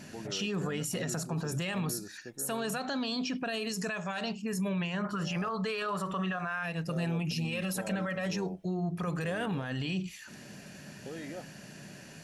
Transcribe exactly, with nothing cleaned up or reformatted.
ativo, esse, essas contas demos, são exatamente para eles gravarem aqueles momentos de meu Deus, eu tô milionário, eu tô ganhando muito dinheiro, só que na verdade o, o programa ali